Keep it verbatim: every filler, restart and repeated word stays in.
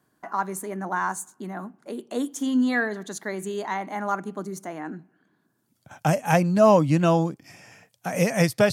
obviously in the last, you know, eighteen years, which is crazy. And, and a lot of people do stay in. I, I know, you know, especially